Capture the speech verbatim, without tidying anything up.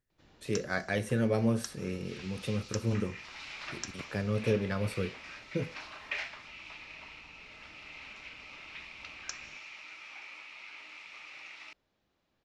Sí, a- ahí sí nos vamos eh, mucho más profundo y, y acá no terminamos hoy.